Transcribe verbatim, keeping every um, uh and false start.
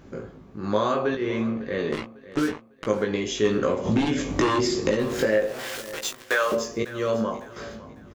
Marbling, a good combination of beef taste and fat, melts in your mouth.